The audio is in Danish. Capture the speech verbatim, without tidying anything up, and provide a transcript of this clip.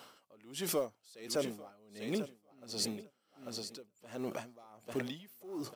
Og Lucifer, Satan, Lucifer, var jo en engel. Altså sådan, altså, han, han var på lige fod